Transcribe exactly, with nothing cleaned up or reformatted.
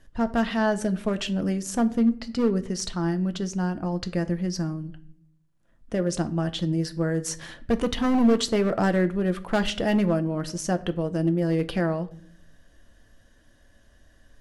Papa has, unfortunately, something to do with his time which is not altogether his own." There was not much in these words, but the tone in which they were uttered would have crushed anyone more susceptible than Amelia Carroll.